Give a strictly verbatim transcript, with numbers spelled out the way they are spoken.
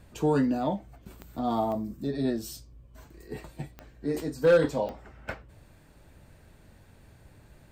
touring now. Um, it is, it, it's very tall.